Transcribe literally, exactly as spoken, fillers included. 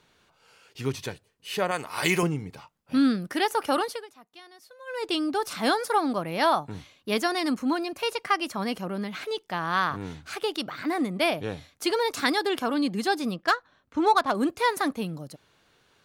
이거 진짜 희한한 아이러니입니다. 음, 그래서 결혼식을 작게 하는 스몰 웨딩도 자연스러운 거래요. 음. 예전에는 부모님 퇴직하기 전에 결혼을 하니까 음. 하객이 많았는데 예. 지금은 자녀들 결혼이 늦어지니까 부모가 다 은퇴한 상태인 거죠.